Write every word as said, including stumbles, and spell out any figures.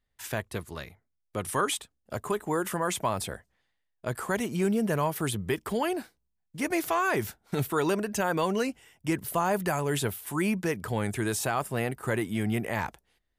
effectively. But first, a quick word from our sponsor. A credit union that offers Bitcoin? Give me five. For a limited time only, get five dollars of free Bitcoin through the Southland Credit Union app.